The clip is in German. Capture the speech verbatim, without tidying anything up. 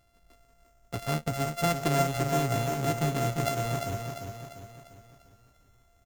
Befanden sich zeitgenössische Bilder,